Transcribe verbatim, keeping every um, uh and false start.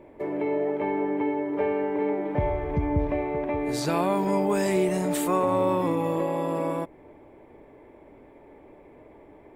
is all we're waiting for.